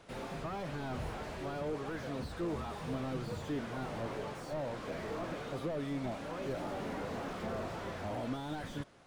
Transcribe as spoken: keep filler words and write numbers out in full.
I have my old original school hat from when I was a student at Hogwarts. Oh, okay. As well, you know. Yeah. Oh man, actually.